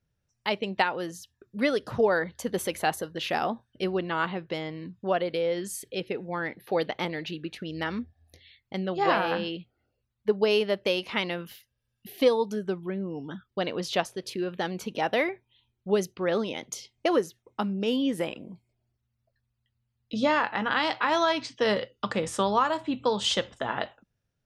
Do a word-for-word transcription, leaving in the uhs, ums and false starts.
I think that was really core to the success of the show. It would not have been what it is if it weren't for the energy between them and the yeah. way the way that they kind of filled the room when it was just the two of them together was brilliant. It was amazing. Yeah, and I, I liked that. Okay, so a lot of people ship that.